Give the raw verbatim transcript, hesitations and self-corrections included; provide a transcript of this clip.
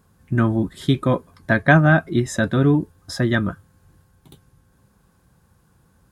Nobuhiko Takada y Satoru Sayama.